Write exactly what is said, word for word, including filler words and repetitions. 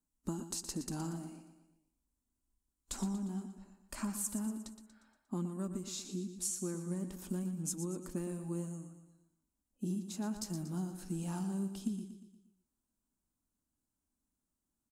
but to die. Torn up, cast out, on rubbish heaps where red flames work their will, each atom of the aloe keep.